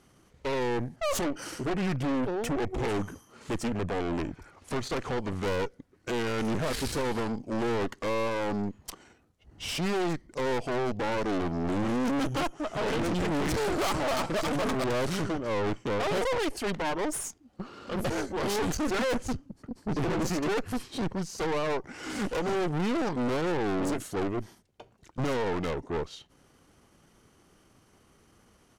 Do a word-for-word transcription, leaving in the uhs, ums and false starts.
Um, so, what do you do oh. to a pug that's eating a bottle of lube? First, I call the vet, and you have to tell them, look, um, she ate a whole bottle of lube. oh, oh, it's only three bottles. Well, she's dead. She was so out. I mean, we don't know. Is it flavored? No, no, gross.